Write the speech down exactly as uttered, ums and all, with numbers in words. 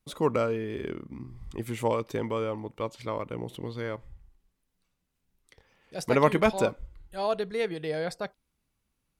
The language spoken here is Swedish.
skåd där i, i försvaret till en början mot Bratislava, det måste man säga. Men det var ju bättre. Ha, ja, det blev ju det. Jag stack